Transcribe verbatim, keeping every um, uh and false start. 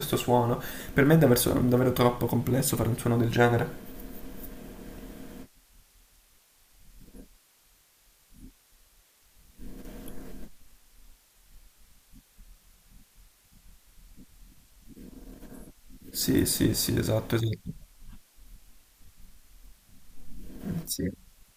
questo suono. Per me è davvero, davvero troppo complesso fare un suono del genere. Sì, sì, sì, esatto, esatto. Sì.